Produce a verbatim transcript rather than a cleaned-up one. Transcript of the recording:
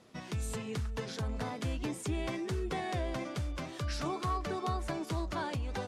сүйікті жанға деген сенімді жоғалтып алсаң сол қайғы